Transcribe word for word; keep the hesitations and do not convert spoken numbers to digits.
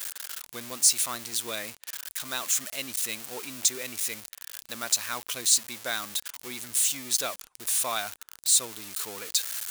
when once he find his way, come out from anything or into anything, no matter how close it be bound, or even fused up with fire, solder you call it.